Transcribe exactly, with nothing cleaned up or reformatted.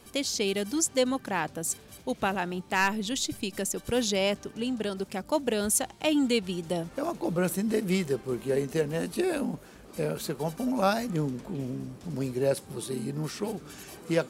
Teixeira, dos Democratas. O parlamentar justifica seu projeto, lembrando que a cobrança é indevida. É uma cobrança indevida, porque a internet é, um, é você compra online, um, um, um ingresso para você ir num show, e a,